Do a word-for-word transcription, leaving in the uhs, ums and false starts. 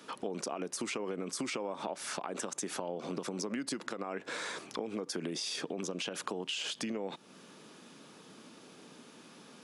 und alle Zuschauerinnen und Zuschauer auf Eintracht T V und auf unserem YouTube-Kanal und natürlich unseren Chefcoach Dino.